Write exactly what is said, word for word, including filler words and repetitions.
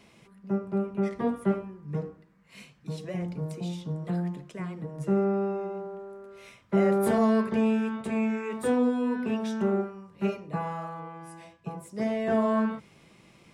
Nimm mir die Schlüssel mit, ich werde inzwischen nach der kleinen Söhn. Er zog die Tür zu, ging stumm hinaus ins Neon.